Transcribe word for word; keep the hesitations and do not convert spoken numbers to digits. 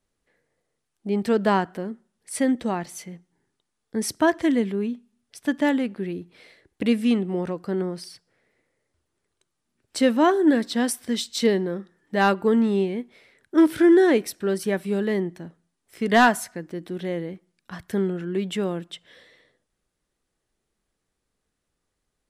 Dintr-o dată se întoarse. În spatele lui stătea Legree, privind morocănos. Ceva în această scenă de agonie înfrână explozia violentă, firească de durere, a tânărului George.